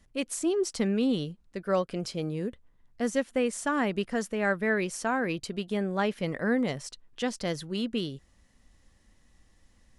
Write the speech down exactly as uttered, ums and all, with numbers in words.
It seems to me, the girl continued, as if they sigh because they are very sorry to begin life in earnest, just as we be.